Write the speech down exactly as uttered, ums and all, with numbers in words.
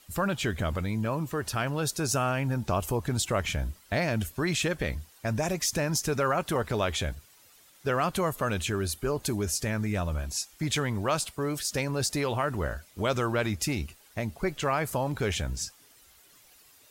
Furniture company known for timeless design and thoughtful construction, and free shipping, and that extends to their outdoor collection. Their outdoor furniture is built to withstand the elements, featuring rust-proof stainless steel hardware, weather-ready teak, and quick-dry foam cushions.